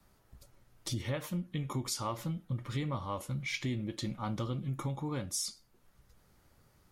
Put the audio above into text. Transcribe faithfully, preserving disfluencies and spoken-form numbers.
Die Häfen in Cuxhaven und Bremerhaven stehen mit den anderen in Konkurrenz.